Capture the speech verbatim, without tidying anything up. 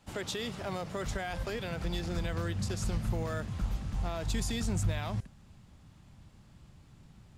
Richie. I'm a pro triathlete and I've been using the Never Reach system for uh, two seasons now.